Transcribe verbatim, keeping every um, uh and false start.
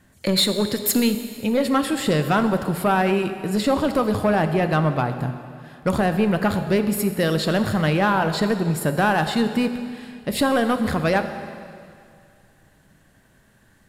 שירות עצמי. אם יש משהו שהבנו בתקופה ההיא, זה שאוכל טוב יכול להגיע גם הביתה. לא חייבים לקחת בייביסיטר, לשלם חנייה, לשבת במסעדה, להשאיר טיפ. אפשר ליהנות מחוויה